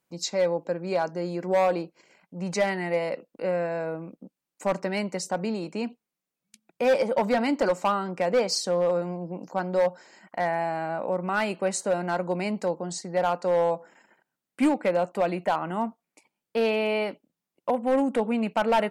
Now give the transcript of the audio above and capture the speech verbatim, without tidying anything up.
dicevo, per via dei ruoli di genere eh, fortemente stabiliti. E ovviamente lo fa anche adesso, quando eh, ormai questo è un argomento considerato più che d'attualità, no? E ho voluto quindi parlare